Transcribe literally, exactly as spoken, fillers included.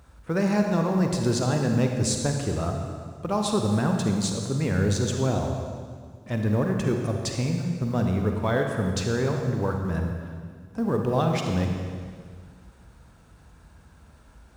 For they had not only to design and make the specula, but also the mountings of the mirrors as well. And in order to obtain the money required for material and workmen, they were obliged to make